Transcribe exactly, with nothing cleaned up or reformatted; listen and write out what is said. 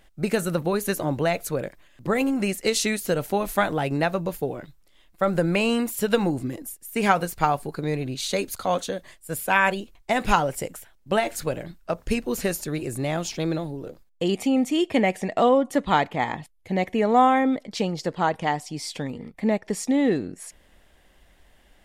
because of the voices on Black Twitter, bringing these issues to the forefront like never before. From the memes to the movements, see how this powerful community shapes culture, society, and politics. Black Twitter, A People's History, is now streaming on Hulu. A T and T connects an ode to podcasts. Connect the alarm, change the podcast you stream. Connect the snooze.